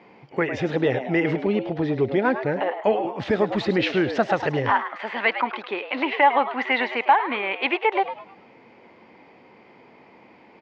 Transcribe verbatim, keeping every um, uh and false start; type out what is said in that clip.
Oui, c'est très bien. Mais vous pourriez proposer d'autres miracles, hein? Euh, Oh, faire repousser mes cheveux, ça, ça serait bien. Ah, ça, ça va être compliqué. Les faire repousser, je sais pas, mais évitez de les...